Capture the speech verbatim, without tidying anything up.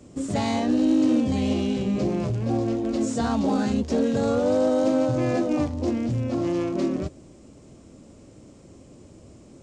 Send me someone to love.